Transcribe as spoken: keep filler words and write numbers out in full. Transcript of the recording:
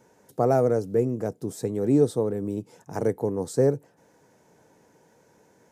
palabras, venga tu señorío sobre mí, a reconocer